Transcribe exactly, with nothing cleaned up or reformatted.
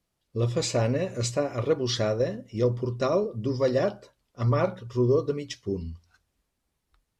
La façana està arrebossada i el portal dovellat amb arc rodó de mig punt.